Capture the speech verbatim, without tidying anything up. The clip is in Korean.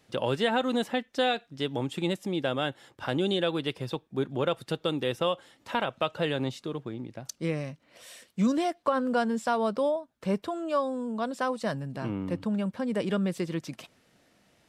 이제 어제 하루는 살짝 이제 멈추긴 했습니다만 반윤이라고 이제 계속 몰아붙였던 데서 탈압박하려는 시도로 보입니다. 예, 윤핵관과는 싸워도 대통령과는 싸우지 않는다. 음. 대통령 편이다 이런 메시지를 지금